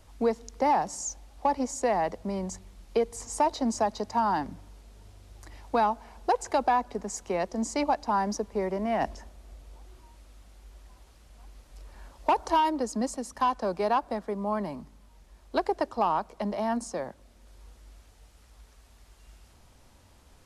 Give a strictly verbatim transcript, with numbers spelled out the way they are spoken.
With des, what he said means, it's such and such a time. Well, let's go back to the skit and see what times appeared in it. What time does Missus Kato get up every morning? Look at the clock and answer.